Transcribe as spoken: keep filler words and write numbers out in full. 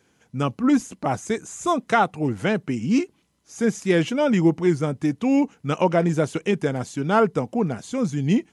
Dans plus passé cent quatre-vingts pays, ce siège nan li représente tout dans organisation internationale tant qu'aux Nations Unies,